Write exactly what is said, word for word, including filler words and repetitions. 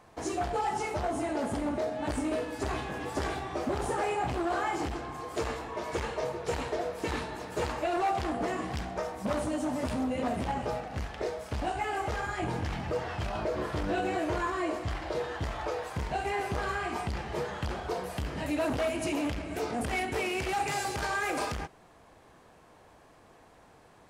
Todinho fazendo assim, assim, tchá, tchá. Vamos sair na pulagem. Eu vou cantar, vocês vão responder, mas é. Eu quero mais, eu quero mais, eu quero mais. Na viva frente, eu sempre, eu quero mais.